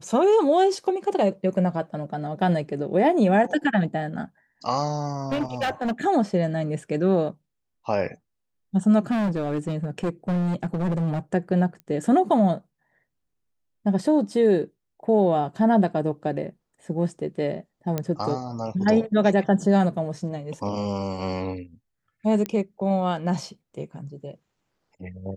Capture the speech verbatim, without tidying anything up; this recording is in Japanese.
そういう申し込み方が良くなかったのかな、わかんないけど、親に言われたからみたいな雰囲気があっあたのかもしれないんですけど、あ、はい。まあ、その彼女は別にその結婚に憧れでも全くなくて、その子もなんか小中高はカナダかどっかで過ごしてて、多分ちょっとああ、なるほマインど。ドが若干違うのかもしれないんですうけど、とーん。りあえず結婚はなしっていう感じで。